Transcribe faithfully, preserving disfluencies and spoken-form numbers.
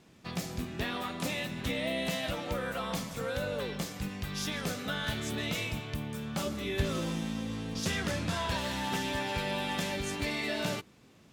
Now I can't get a word on through. She reminds me of you. She reminds